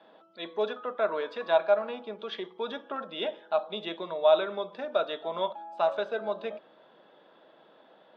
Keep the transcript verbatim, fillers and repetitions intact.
এই প্রজেক্টরটা রয়েছে, যার কারণেই কিন্তু সেই প্রজেক্টর দিয়ে আপনি যে কোনো ওয়ালের মধ্যে বা যে কোনো সারফেসের মধ্যে